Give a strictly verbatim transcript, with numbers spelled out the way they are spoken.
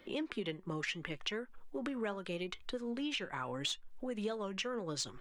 Impudent motion picture will be relegated to the leisure hours with yellow journalism.